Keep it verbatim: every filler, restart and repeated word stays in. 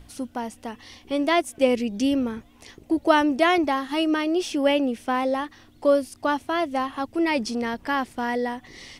superstar, and that's the Redeemer. Kukua mdanda haimaanishi we ni fala, cause kwa Father hakuna jina kaa fala.